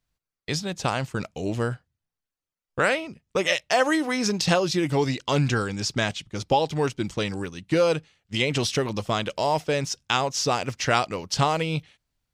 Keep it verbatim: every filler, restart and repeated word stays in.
isn't it time for an over? Right? Like, every reason tells you to go the under in this matchup because Baltimore's been playing really good. The Angels struggled to find offense outside of Trout and Ohtani.